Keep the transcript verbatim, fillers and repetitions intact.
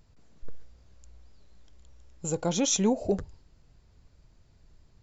закажи шлюху